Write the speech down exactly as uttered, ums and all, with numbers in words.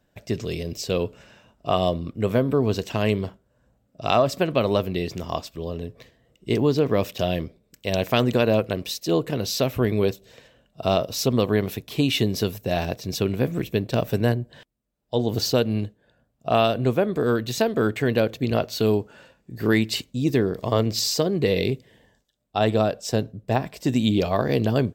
unexpectedly. And so um, November was a time, uh, I spent about eleven days in the hospital, and it, it was a rough time. And I finally got out, and I'm still kind of suffering with uh, some of the ramifications of that. And so November's been tough. And then all of a sudden, uh, November, December turned out to be not so great either. On Sunday, I got sent back to the E R, and now I'm